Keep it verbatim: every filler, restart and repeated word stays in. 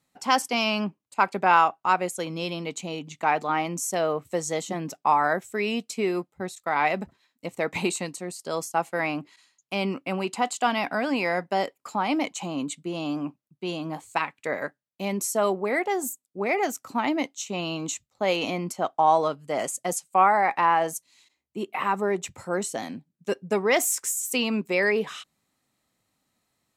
testing, talked about obviously needing to change guidelines. So physicians are free to prescribe if their patients are still suffering. And and we touched on it earlier, but climate change being being a factor. And so where does where does climate change play into all of this as far as the average person? The the risks seem very high.